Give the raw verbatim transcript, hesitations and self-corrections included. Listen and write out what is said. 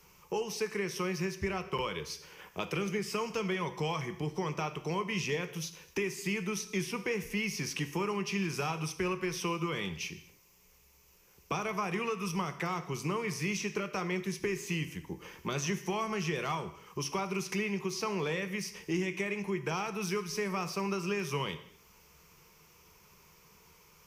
ou secreções respiratórias. A transmissão também ocorre por contato com objetos, tecidos e superfícies que foram utilizados pela pessoa doente. Para a varíola dos macacos não existe tratamento específico, mas de forma geral, os quadros clínicos são leves e requerem cuidados e observação das lesões.